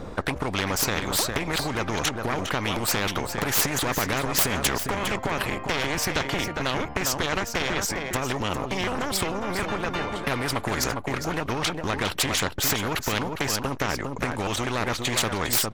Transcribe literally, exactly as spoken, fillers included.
Tem problema sério. Tem mergulhador. Qual o caminho certo? Preciso apagar o incêndio. Corre, corre. É esse daqui. Não, espera, é esse. Valeu, mano. E eu não sou um mergulhador. É a mesma coisa. Mergulhador, lagartixa, senhor pano, espantalho, dengoso e lagartixa dois.